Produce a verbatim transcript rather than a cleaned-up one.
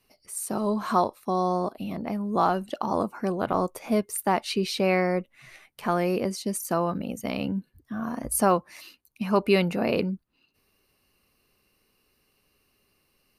So helpful, and I loved all of her little tips that she shared. Kelly is just so amazing. Uh, so I hope you enjoyed.